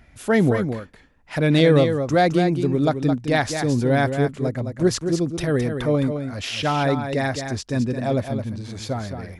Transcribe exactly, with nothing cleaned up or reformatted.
framework, framework had an air, an air of dragging, dragging the reluctant, the reluctant gas, gas cylinder after it like a like brisk, brisk little terrier towing a shy, gas-distended elephant into society.